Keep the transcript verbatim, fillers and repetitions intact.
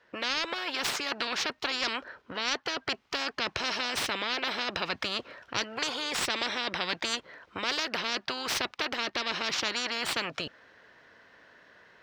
नाम यस्य दोषत्रयं वातपित्तकफः समानः भवति, अग्निः समः भवति, मलधातु सप्तधातवः शरीरे सन्ति।